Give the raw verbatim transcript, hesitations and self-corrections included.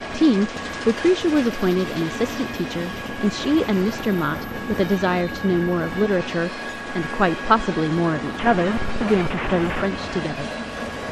Teen, Lucretia was appointed an assistant teacher, and she and Mister Mott, with a desire to know more of literature, and quite possibly more of each other, began to study French together.